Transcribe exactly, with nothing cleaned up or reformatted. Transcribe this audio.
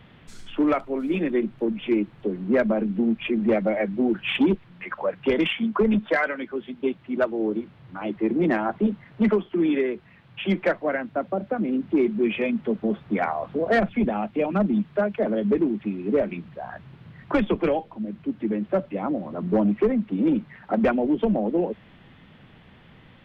sulla collina del Poggetto, in via Barducci, in via Burci, nel quartiere cinque, iniziarono i cosiddetti lavori, mai terminati, di costruire circa quaranta appartamenti e duecento posti auto, e affidati a una ditta che avrebbe dovuto realizzarli. Questo però, come tutti ben sappiamo, da buoni fiorentini, abbiamo avuto modo